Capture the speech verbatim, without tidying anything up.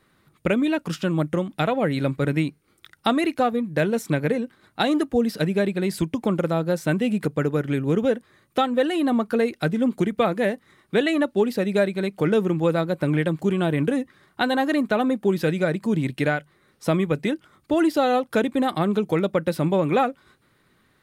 பிரமிளா கிருஷ்ணன் மற்றும் அறவாழ் இளம்பருதி. அமெரிக்காவின் டல்லஸ் நகரில் ஐந்து போலீஸ் அதிகாரிகளை சுட்டுக் கொன்றதாக சந்தேகிக்கப்படுபவர்களில் ஒருவர் தான் வெள்ளை இன மக்களை, அதிலும் குறிப்பாக வெள்ளை இன போலீஸ் அதிகாரிகளை கொல்ல விரும்புவதாக தங்களிடம் கூறினார் என்று அந்த நகரின் தலைமை போலீஸ் அதிகாரி கூறியிருக்கிறார். சமீபத்தில் போலீசாரால் கருப்பின ஆண்கள் கொல்லப்பட்ட சம்பவங்களால்